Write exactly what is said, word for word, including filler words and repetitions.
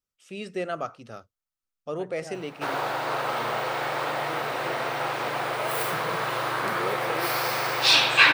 fees देना बाकी था और वो पैसे अच्छा लेके नहीं